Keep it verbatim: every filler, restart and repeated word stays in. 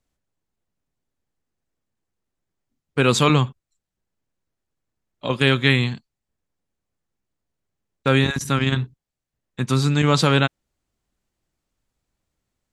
Pero solo. Ok, ok. Está bien, está bien. Entonces no ibas a ver